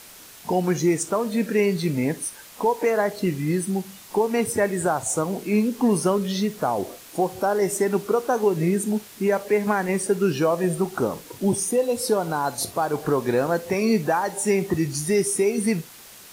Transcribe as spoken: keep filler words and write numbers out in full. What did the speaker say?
como gestão de empreendimentos, cooperativismo, comercialização e inclusão digital, fortalecendo o protagonismo e a permanência dos jovens no campo. Os selecionados para o programa têm idades entre dezesseis e